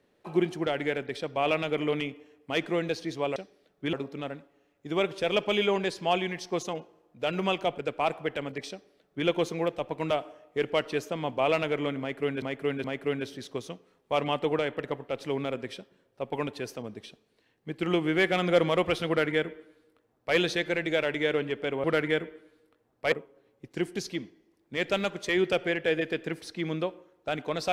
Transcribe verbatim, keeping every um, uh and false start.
గురించి కూడా అడిగారు అధ్యక్ష. బాలానగర్లోని మైక్రో ఇండస్ట్రీస్ వాళ్ళ వీళ్ళు అడుగుతున్నారని. ఇదివరకు చెర్లపల్లిలో ఉండే స్మాల్ యూనిట్స్ కోసం దండుమల్కా పెద్ద పార్క్ పెట్టాం అధ్యక్ష. వీళ్ళ కోసం కూడా తప్పకుండా ఏర్పాటు చేస్తాం. మా బాలానగర్లోని micro industry micro micro industries కోసం వారు మాతో కూడా ఎప్పటికప్పుడు టచ్లో ఉన్నారు అధ్యక్ష. తప్పకుండా చేస్తాం అధ్యక్ష. మిత్రులు వివేకానంద్ గారు మరో ప్రశ్న కూడా అడిగారు. పైల శేఖర్ రెడ్డి గారు అడిగారు అని చెప్పారు కూడా అడిగారు. పై ఈ థ్రిఫ్ట్ స్కీమ్ నేతన్నకు చేయూత పేరిట ఏదైతే థ్రిఫ్ట్ స్కీమ్ ఉందో దాని కొనసాగి